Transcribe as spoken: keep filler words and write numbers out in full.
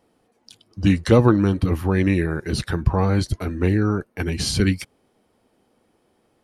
The government of Rainier is comprised a mayor and a city council.